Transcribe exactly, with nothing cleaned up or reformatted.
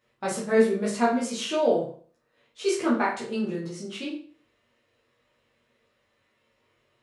I suppose we must have Missus Shaw. She's come back to England, isn't she?